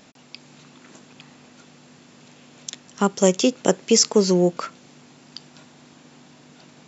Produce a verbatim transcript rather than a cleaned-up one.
оплатить подписку звук